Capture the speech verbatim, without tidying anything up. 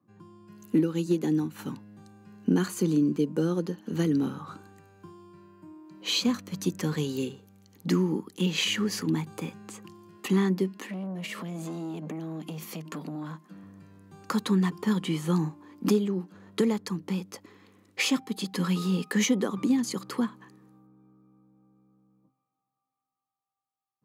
L'oreiller d'un enfant. Marceline Desbordes, Valmore. Cher petit oreiller, doux et chaud sous ma tête, plein de plumes choisies et blanc et fait pour moi. Quand on a peur du vent, des loups, de la tempête, cher petit oreiller, que je dors bien sur toi.